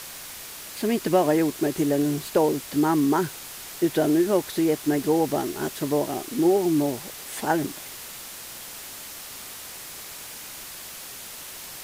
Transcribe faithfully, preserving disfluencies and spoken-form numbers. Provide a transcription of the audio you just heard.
Som inte bara gjort mig till en stolt mamma, utan nu har också gett mig gåvan att få vara mormor och farmor.